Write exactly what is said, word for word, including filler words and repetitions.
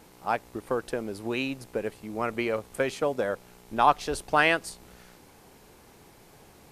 I refer to them as weeds, but if you want to be official, they're noxious plants.